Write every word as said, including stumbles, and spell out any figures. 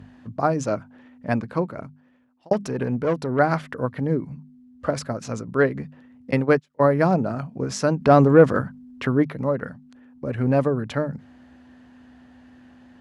Baiza, and the Coca, halted and built a raft or canoe, Prescott says a brig, in which Orellana was sent down the river to reconnoiter, but who never returned.